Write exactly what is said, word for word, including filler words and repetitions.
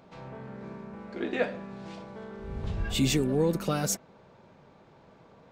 Good idea. She's your world-class